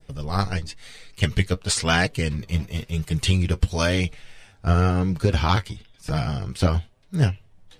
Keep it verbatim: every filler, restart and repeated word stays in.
the lines can pick up the slack and, and, and continue to play um, good hockey. So, um, so, yeah.